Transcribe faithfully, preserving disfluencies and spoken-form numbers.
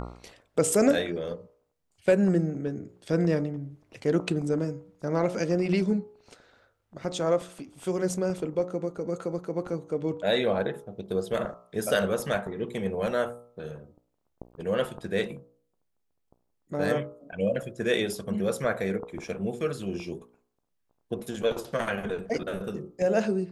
بس انا ايوه. فن من من فن يعني من الكايروكي من زمان، يعني انا اعرف اغاني ليهم ما حدش يعرف. في, في اغنيه اسمها في البكا بكا بكا بكا بكا كابورت. ايوه عارفها، كنت بسمعها لسه، انا بسمع كايروكي من وانا في من وانا في ابتدائي. ما فاهم؟ انا وانا في ابتدائي لسه كنت بسمع كايروكي وشارموفرز والجوكر، كنتش بسمع غير أي- الثلاثه دول. يا لهوي.